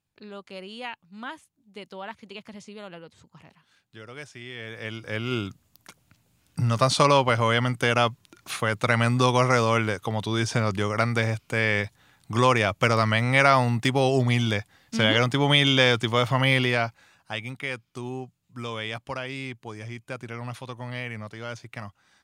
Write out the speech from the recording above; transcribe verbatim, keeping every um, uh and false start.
lo quería más de todas las críticas que recibió a lo largo de su carrera. Yo creo que sí. Él, él, él no tan solo, pues obviamente era fue tremendo corredor, como tú dices, nos dio grandes este, glorias, pero también era un tipo humilde. Se veía uh-huh. que era un tipo humilde, un tipo de familia, alguien que tú lo veías por ahí, podías irte a tirar una foto con él y no te iba a decir que no.